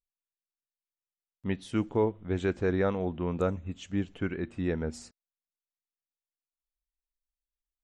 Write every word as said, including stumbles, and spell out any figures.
Mitsuko vejeteryan olduğundan hiçbir tür eti yemez.